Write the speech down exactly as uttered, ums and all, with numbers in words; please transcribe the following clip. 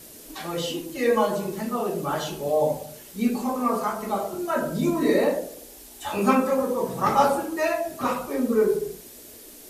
어, 쉽게만 지금 생각하지 마시고 이 코로나 사태가 끝난 이후에 정상적으로 또 돌아갔을 때 그 학부형들을